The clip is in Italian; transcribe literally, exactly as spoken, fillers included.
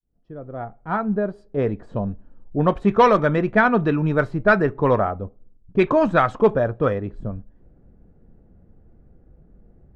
Ce l'adrà Anders Ericsson, uno psicologo americano dell'Università del Colorado. Che cosa ha scoperto Ericsson?